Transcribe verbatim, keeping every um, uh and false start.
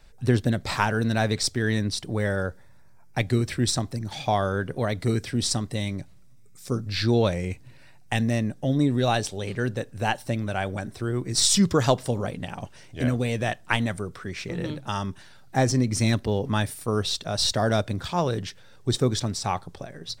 there's been a pattern that I've experienced where I go through something hard or I go through something for joy and then only realize later that that thing that I went through is super helpful right now yeah. in a way that I never appreciated. Mm-hmm. Um, as an example, my first uh, startup in college was focused on soccer players.